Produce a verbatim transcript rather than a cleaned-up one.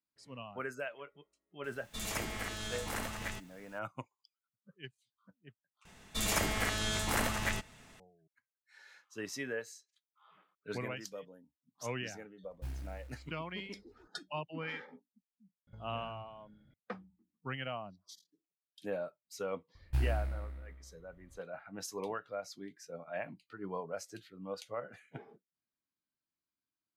Went on. What is that? What what is that? You know, you know. If if oh. So you see this? There's what gonna be see? bubbling. Oh yeah, there's gonna be bubbling tonight. Stony, bubbling. Um, bring it on. Yeah. So yeah, no. Like I said, that being said, I missed a little work last week, so I am pretty well rested for the most part.